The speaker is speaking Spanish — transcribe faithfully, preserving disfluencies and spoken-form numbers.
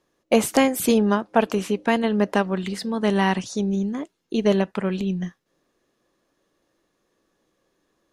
Esta enzima participa en el metabolismo de la arginina y de la prolina.